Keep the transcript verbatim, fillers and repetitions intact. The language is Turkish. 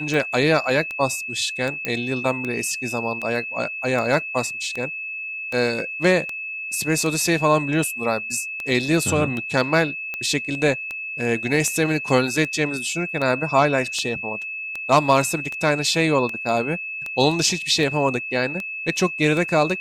önce Ay'a ayak basmışken, elli yıldan bile eski zamanda ayak, Ay'a ayak basmışken e, ve Space Odyssey'i falan biliyorsundur abi. Biz elli yıl sonra Aha. mükemmel bir şekilde e, Güneş sistemini kolonize edeceğimizi düşünürken abi hala hiçbir şey yapamadık. Daha Mars'a bir iki tane şey yolladık abi. Onun dışı hiçbir şey yapamadık yani. Ve çok geride kaldık.